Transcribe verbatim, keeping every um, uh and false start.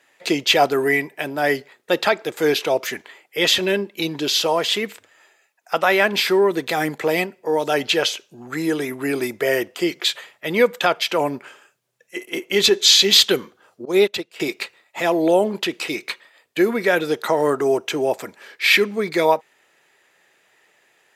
each other in, and they, they take the first option. Essendon, indecisive. Are they unsure of the game plan, or are they just really, really bad kicks? And you've touched on, is it system, where to kick, how long to kick? Do we go to the corridor too often? Should we go up